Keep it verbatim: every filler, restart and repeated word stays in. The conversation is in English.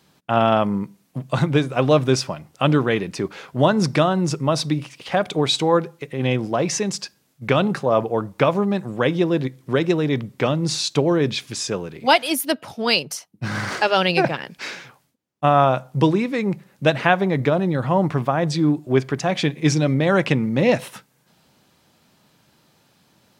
Um, this, I love this one. Underrated too. One's guns must be kept or stored in a licensed gun club or government regulated regulated gun storage facility. What is the point of owning a gun? uh, believing that having a gun in your home provides you with protection is an American myth.